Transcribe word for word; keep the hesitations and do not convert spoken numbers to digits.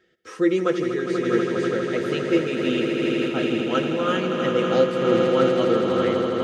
Pretty much adheres to the original script. I think they maybe cut one line and they altered one other line.